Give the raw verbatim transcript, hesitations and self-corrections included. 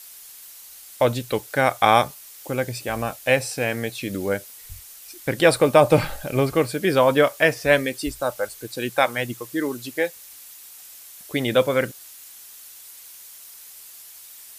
oggi tocca a quella che si chiama S M C due. Per chi ha ascoltato lo scorso episodio, S M C sta per specialità medico-chirurgiche, quindi dopo aver